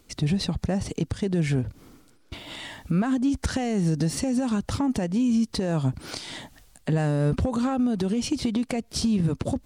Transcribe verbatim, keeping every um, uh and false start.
de jeu sur place et prêt de jeu. Mardi treize, de seize heures trente à dix-huit heures, le programme de réussite éducative pro-